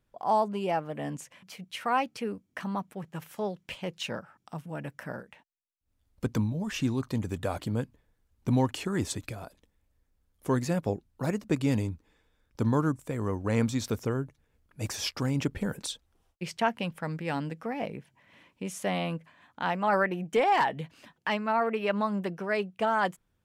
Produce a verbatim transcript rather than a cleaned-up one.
all the evidence to try to come up with the full picture of what occurred. But the more she looked into the document, the more curious it got. For example, right at the beginning, the murdered Pharaoh Ramses the Third makes a strange appearance. He's talking from beyond the grave. He's saying, I'm already dead. I'm already among the great gods.